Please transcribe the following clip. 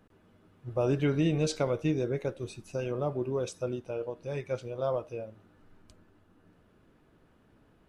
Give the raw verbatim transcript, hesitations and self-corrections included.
Badirudi neska bati debekatu zitzaiola burua estalita egotea ikasgela batean.